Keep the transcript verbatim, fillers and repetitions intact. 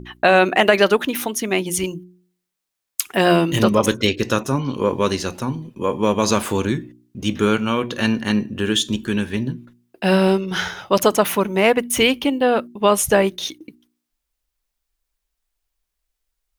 Um, en dat ik dat ook niet vond in mijn gezin. Um, en dat wat betekent dat dan? Wat, wat is dat dan? Wat, wat was dat voor u, die burn-out en, en de rust niet kunnen vinden? Um, wat dat, dat voor mij betekende, was dat ik